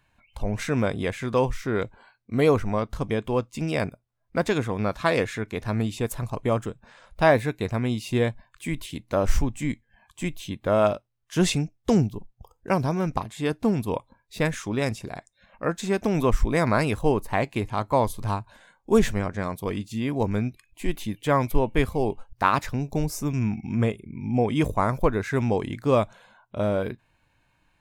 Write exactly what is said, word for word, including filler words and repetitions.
同事们也是都是没有什么特别多经验的。那这个时候呢，他也是给他们一些参考标准，他也是给他们一些具体的数据、具体的执行动作，让他们把这些动作先熟练起来，而这些动作熟练完以后，才给他告诉他为什么要这样做，以及我们具体这样做背后达成公司每某一环或者是某一个呃